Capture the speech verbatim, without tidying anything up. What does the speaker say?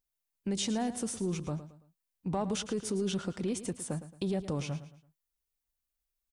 Начинается служба. Бабушка и Цулыжиха крестятся, и я тоже.